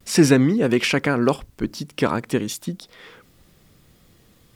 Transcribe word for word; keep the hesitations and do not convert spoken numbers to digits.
ses amis avec chacun leurs petites caractéristiques.